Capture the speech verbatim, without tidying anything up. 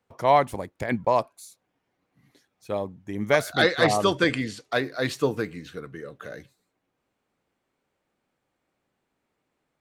cards for like ten bucks. So the investment. I, I still think he's. I, I still think he's going to be okay.